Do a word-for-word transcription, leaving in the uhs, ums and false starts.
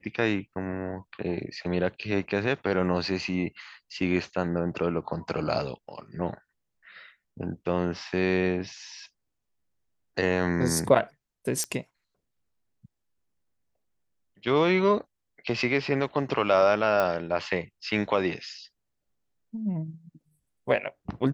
práctica y como que se mira qué hay que hacer, pero no sé si sigue estando dentro de lo controlado o no. Entonces, Entonces, em, ¿cuál? Entonces, ¿qué? yo digo que sigue siendo controlada la, la C, cinco a diez. Mm. Bueno,